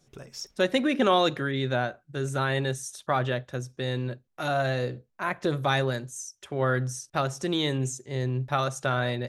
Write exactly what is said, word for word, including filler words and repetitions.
place. So I think we can all agree that the Zionist project has been an act of violence towards Palestinians in Palestine